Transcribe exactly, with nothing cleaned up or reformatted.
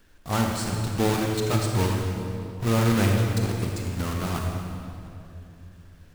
I was sent to board in Strasbourg, where I remained until eighteen oh nine.